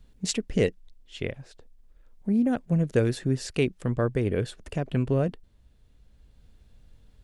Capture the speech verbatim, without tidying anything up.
"Mister Pitt," she asked, "were you not one of those who escaped from Barbados with Captain Blood?"